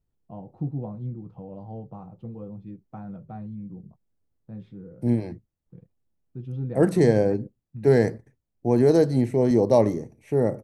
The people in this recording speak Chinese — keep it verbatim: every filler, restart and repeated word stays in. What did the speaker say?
哦，酷酷往印度投，然后把中国的东西搬了搬印度嘛。但是嗯。对，这就是两而个不同。且嗯对，我觉得你说有道理，是